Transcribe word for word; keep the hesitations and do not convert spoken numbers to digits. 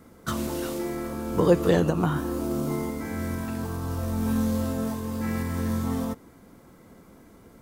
בורא פרי אדמה.